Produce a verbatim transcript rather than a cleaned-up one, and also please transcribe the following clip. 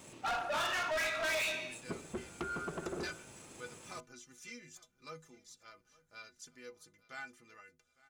A thunderbreak crane! Where the pub has refused locals um, uh, to be able to be banned from their own